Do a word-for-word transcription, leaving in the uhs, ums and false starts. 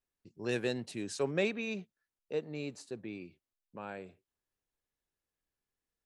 live into. So maybe it needs to be my